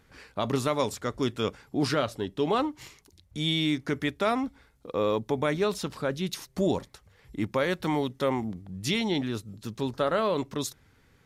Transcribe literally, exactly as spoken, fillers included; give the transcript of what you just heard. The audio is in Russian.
образовался какой-то ужасный туман, и капитан э, побоялся входить в порт. И поэтому там день или полтора он просто